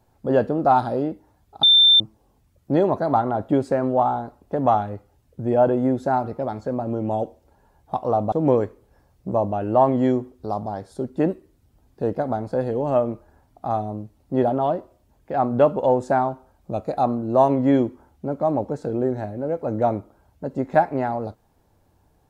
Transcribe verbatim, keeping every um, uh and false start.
Bây giờ chúng ta hãy, nếu mà các bạn nào chưa xem qua cái bài The Other You Sound thì các bạn xem bài mười một hoặc là bài số mười và bài Long You là bài số chín thì các bạn sẽ hiểu hơn. Uh, như đã nói, cái âm double O sound và cái âm Long U nó có một cái sự liên hệ nó rất là gần, nó chỉ khác nhau là